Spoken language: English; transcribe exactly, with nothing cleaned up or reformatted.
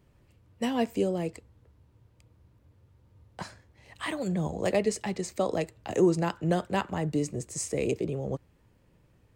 now I feel like, I don't know. Like, I just, I just felt like it was not, not, not my business to say if anyone was.